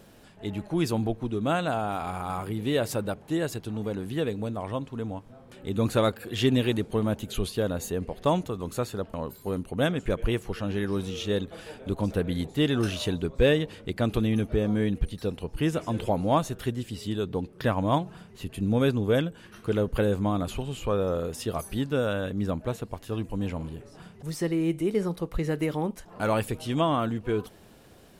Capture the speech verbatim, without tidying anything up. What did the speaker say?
Et du coup, ils ont beaucoup de mal à, à arriver à s'adapter à cette nouvelle vie avec moins d'argent tous les mois. Et donc, ça va générer des problématiques sociales assez importantes. Donc ça, c'est le premier problème. Et puis après, il faut changer les logiciels de comptabilité, les logiciels de paye. Et quand on est une P M E, une petite entreprise, en trois mois, c'est très difficile. Donc clairement, c'est une mauvaise nouvelle que le prélèvement à la source soit si rapide, mis en place à partir du premier janvier. Vous allez aider les entreprises adhérentes ? Alors effectivement, l'U P E